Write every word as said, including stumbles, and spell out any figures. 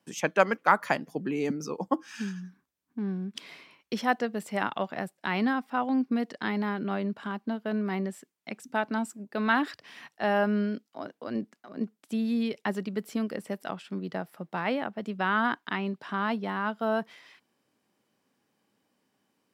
ich hätte damit gar kein Problem so. Mhm. Mhm. Ich hatte bisher auch erst eine Erfahrung mit einer neuen Partnerin meines Ex-Partners gemacht. Ähm, und, und die, also die Beziehung ist jetzt auch schon wieder vorbei, aber die war ein paar Jahre